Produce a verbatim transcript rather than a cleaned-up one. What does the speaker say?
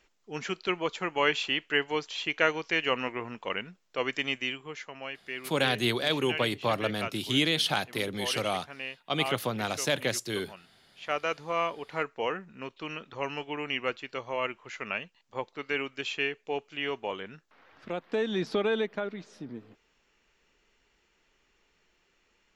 ঊনসত্তর বছর বয়সী প্রেভোস্ট শিকাগোতে জন্মগ্রহণ করেন, তবে তিনি দীর্ঘ সময় পেরুতে Inforádió európai parlamenti hír és háttérműsora. A mikrofonnál a szerkesztő. সাদা ধোঁয়া ওঠার পর নতুন ধর্মগুরু নির্বাচিত হওয়ার ঘোষণায় ভক্তদের উদ্দেশ্যে পোপ লিও বলেন, Fratelli, sorelle carissimi.